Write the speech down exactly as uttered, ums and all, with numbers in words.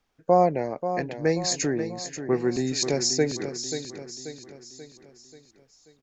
Nirvana and Mainstream were released as singles.